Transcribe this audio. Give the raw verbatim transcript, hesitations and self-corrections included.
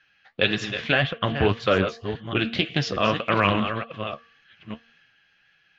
that is flat on both sides with a thickness of around